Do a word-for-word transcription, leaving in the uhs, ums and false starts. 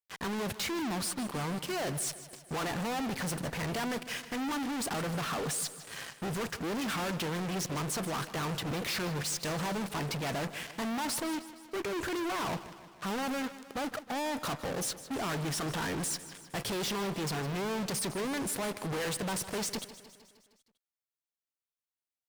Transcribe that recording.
And we have two mostly grown kids, one at home because of the pandemic and one who's out of the house. We've worked really hard during these months of lockdown to make sure we're still having fun together, and mostly, we're doing pretty well. However, like all couples, we argue sometimes. Occasionally, these are new disagreements like, where's the best place to